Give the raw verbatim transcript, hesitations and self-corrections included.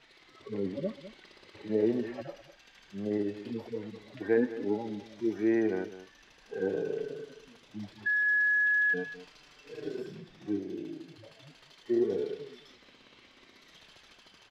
mais mais bref, vous pouvez euh, euh, euh, de, de, euh,